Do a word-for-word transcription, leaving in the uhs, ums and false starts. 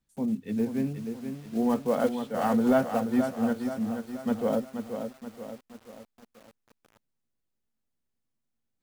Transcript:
ايفون إحداشر وما توقفش، عامل لها تحديث بنفس ما توقف ما توقف ما توقف